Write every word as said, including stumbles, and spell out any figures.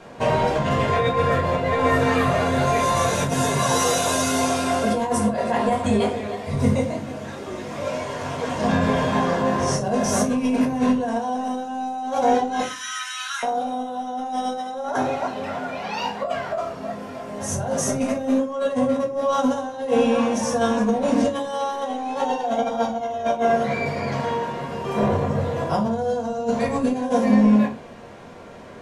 Okey, harus buat kat hati ya. Saksikanlah, saksikan oleh wahai sang hujan, aku yang